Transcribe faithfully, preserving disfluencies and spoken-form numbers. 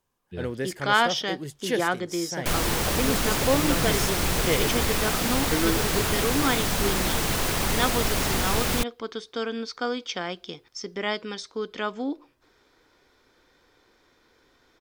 Yeah. И каша, и ягоды из запаха. Наполни корзину, и чуть отдохнув, потрогай дыру маленькую нить. Она возится на отмелях по ту сторону скалы чайки, собирает морскую траву,